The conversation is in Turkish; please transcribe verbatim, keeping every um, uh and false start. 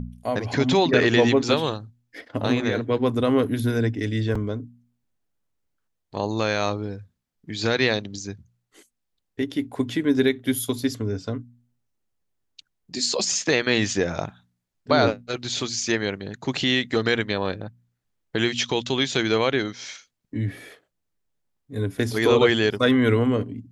Abi Hani kötü oldu hamburger elediğimiz babadır. ama. Hamburger Aynen. babadır ama üzülerek eleyeceğim ben. Vallahi abi. Üzer yani bizi. Peki cookie mi direkt düz sosis mi desem? Düz sosis de yemeyiz ya. Değil mi? Bayağıdır düz sosis yemiyorum yani. Cookie'yi gömerim ya ama ya. Öyle bir çikolatalıysa bir de var ya üf. Üf. Yani fast food Bayıla olarak bayıla yerim. saymıyorum ama